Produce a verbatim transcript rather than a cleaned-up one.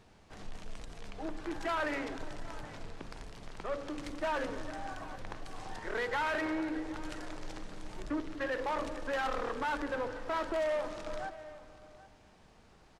Ufficiali, sottufficiali, gregari di tutte le forze armate dello Stato,